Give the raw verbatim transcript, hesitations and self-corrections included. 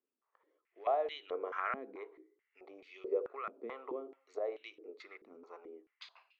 Wali na maharage ndivyo vyakula pendwa zaidi nchini Tanzania.